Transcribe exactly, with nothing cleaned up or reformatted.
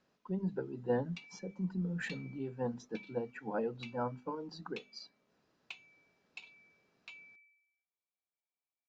Queensberry then set into motion the events that led to Wilde's downfall and disgrace.